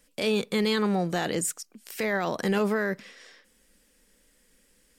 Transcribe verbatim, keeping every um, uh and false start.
a, an animal that is feral and over